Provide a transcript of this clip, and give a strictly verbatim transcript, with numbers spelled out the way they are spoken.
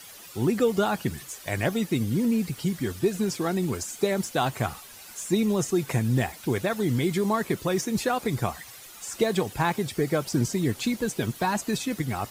legal documents, and everything you need to keep your business running with Stamps dot com. Seamlessly connect with every major marketplace and shopping cart. Schedule package pickups and see your cheapest and fastest shipping options